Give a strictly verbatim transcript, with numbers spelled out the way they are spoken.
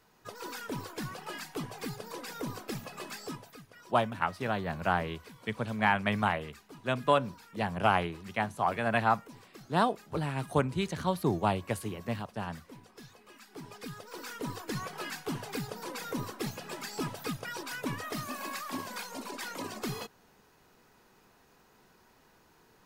วัยมหาวิทยาลัยอย่างไรเป็นคนทำงานใหม่ๆเริ่มต้นอย่างไรมีการสอนกันนะครับแล้วเวลาคนที่จะเข้าสู่วัยเกษียณนะครับอาจารย์